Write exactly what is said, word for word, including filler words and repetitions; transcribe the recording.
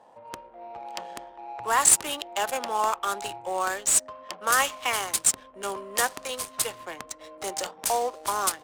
Grasping evermore on the oars, my hands know nothing different than to hold on